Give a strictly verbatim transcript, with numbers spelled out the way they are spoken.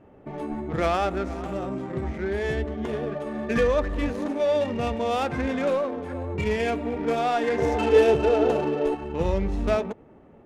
В радостном кружении легкий, словно мотылек, не пугаясь света, он с тобой.